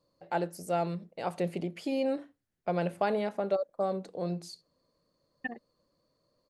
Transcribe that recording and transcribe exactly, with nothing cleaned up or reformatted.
alle zusammen auf den Philippinen, weil meine Freundin ja von dort kommt und